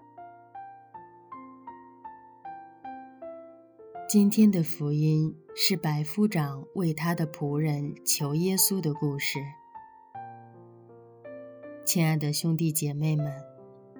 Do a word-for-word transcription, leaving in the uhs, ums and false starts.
今天的福音是百夫长为他的仆人求耶稣的故事。亲爱的兄弟姐妹们，